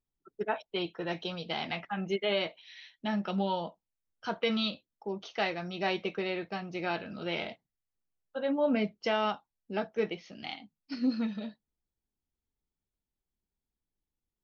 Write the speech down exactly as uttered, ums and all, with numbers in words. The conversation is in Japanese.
ずらしていくだけみたいな感じで、なんかもう、勝手に、こう、機械が磨いてくれる感じがあるので、それもめっちゃ楽ですね。